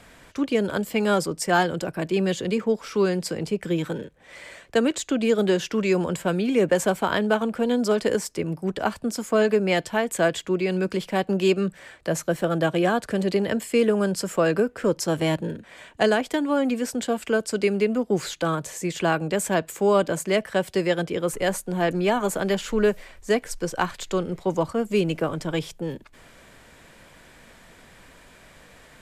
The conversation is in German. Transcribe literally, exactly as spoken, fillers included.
Studienanfänger sozial und akademisch in die Hochschulen zu integrieren. Damit Studierende Studium und Familie besser vereinbaren können, sollte es dem Gutachten zufolge mehr Teilzeitstudienmöglichkeiten geben. Das Referendariat könnte den Empfehlungen zufolge kürzer werden. Erleichtern wollen die Wissenschaftler zudem den Berufsstart. Sie schlagen deshalb vor, dass Lehrkräfte während ihres ersten halben Jahres an der Schule sechs bis acht Stunden pro Woche weniger unterrichten.